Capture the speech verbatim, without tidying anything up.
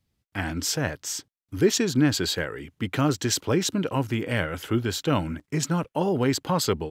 and sets. This is necessary because displacement of the air through the stone is not always possible.